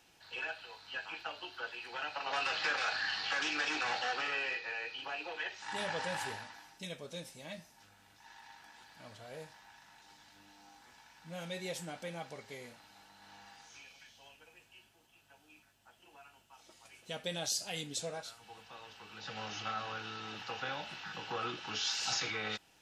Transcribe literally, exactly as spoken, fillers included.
Eraso, i aquí està el dubte, si jugarà per la banda esquerra Xavi Merino o bé eh, Ibai Gómez. Tiene potencia, tiene potencia, ¿eh? Vamos a ver. Una media es una pena porque ya apenas hay emisoras. Un poco enfadados porque les hemos ganado el trofeo, lo cual pues hace que